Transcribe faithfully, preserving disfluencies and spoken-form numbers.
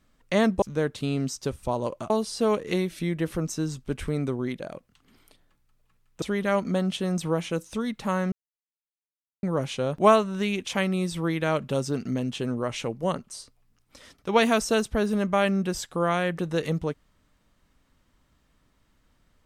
and both their teams to follow up. Also, a few differences between the readout. The readout mentions Russia three times, Russia, while the Chinese readout doesn't mention Russia once. The White House says President Biden described the implications